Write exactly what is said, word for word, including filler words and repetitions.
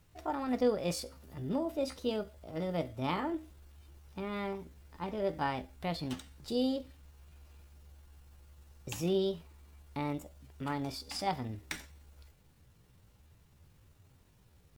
What I want to do is move this cube a little bit down, and I do it by pressing G, Z, and minus seven.